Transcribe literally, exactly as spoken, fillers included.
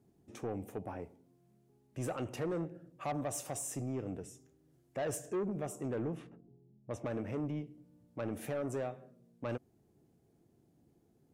Turm vorbei. Diese Antennen haben was Faszinierendes. Da ist irgendwas in der Luft, was meinem Handy, meinem Fernseher,